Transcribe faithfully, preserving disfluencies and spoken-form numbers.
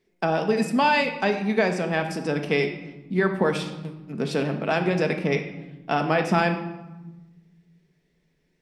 Uh, at least my, I, you guys don't have to dedicate your portion of the Shidduchim, but I'm going to dedicate uh, my time